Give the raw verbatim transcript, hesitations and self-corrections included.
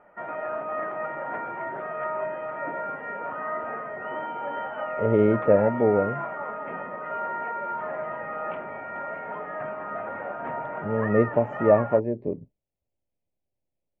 Eita, é uma boa. Um mês passear e fazer tudo.